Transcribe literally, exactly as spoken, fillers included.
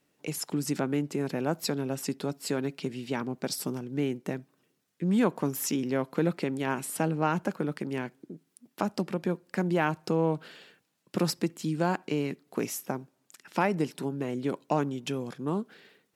esclusivamente in relazione alla situazione che viviamo personalmente. Il mio consiglio, quello che mi ha salvata, quello che mi ha fatto proprio cambiato prospettiva è questa: fai del tuo meglio ogni giorno